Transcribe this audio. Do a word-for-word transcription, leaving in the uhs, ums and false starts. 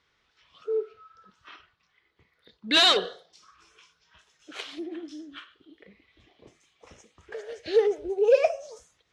Blue.